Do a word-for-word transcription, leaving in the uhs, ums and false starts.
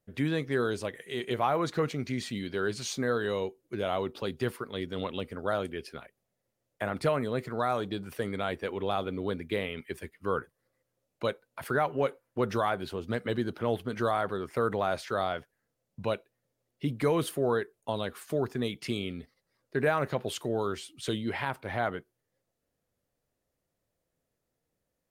I do think there is, like, if I was coaching T C U, there is a scenario that I would play differently than what Lincoln Riley did tonight. And I'm telling you, Lincoln Riley did the thing tonight that would allow them to win the game if they converted. But I forgot what what drive this was. Maybe the penultimate drive or the third to last drive. But he goes for it on like fourth and eighteen. They're down a couple scores, so you have to have it.